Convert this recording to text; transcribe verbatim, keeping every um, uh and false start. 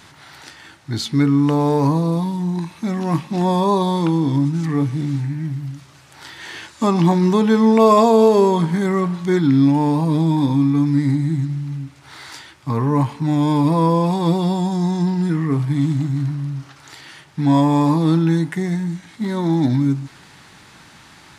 بسم الله الرحمن الرحيم الحمد لله رب العالمين الرحمن الرحيم مالك يوم الدين